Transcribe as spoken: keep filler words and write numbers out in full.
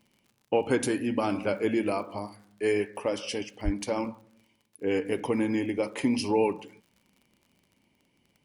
ophethe ibandla elilapha eChristchurch Pinetown ekhoneni lika Kings Road